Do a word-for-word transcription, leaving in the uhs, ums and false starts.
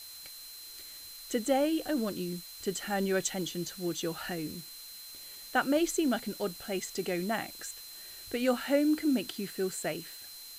Today, I want you to turn your attention towards your home. That may seem like an odd place to go next, but your home can make you feel safe.